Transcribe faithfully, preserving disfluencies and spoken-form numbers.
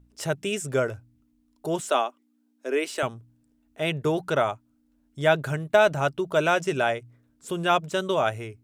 छत्तीसगढ़ कोसा, रेशम ऐं डोकरा या घंटा धातू कला जे लाइ सुञापिजंदो आहे।